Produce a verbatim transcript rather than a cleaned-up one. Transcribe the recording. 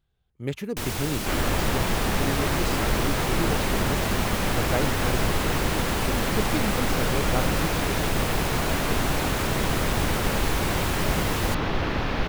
مےٚ چھنہٕ بیہانٕے زِ